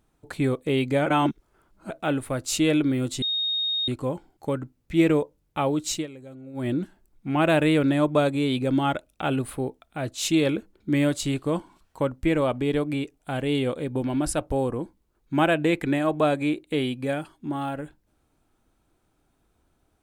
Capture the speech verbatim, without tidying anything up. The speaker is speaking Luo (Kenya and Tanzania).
Tokyo e higa aluf achiel mia ochiko kod piero auchiel gang'wen. Mar ariyo ne obagi e higa mar aluf achiel mia ochiko kod piero abiriyo gi ariyo e boma ma Sapporo. Mar adek ne obagi e higa mar